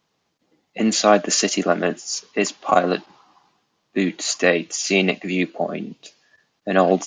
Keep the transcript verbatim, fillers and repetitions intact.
Inside the city limits is Pilot Butte State Scenic Viewpoint, an old